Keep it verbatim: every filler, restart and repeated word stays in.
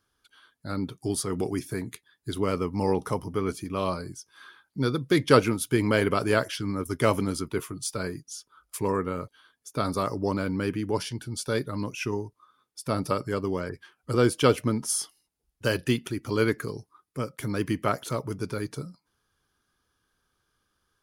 and also what we think is where the moral culpability lies. You know, the big judgments being made about the action of the governors of different states. Florida stands out at one end, maybe Washington state, I'm not sure, stands out the other way. Are those judgments, they're deeply political, but can they be backed up with the data?